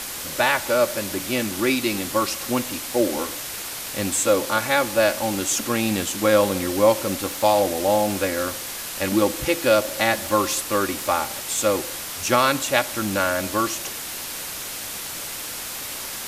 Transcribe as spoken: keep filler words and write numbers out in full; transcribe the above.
back up and begin reading in verse twenty-four. And so I have that on the screen as well, and you're welcome to follow along there. And we'll pick up at verse thirty-five. So John chapter nine, verse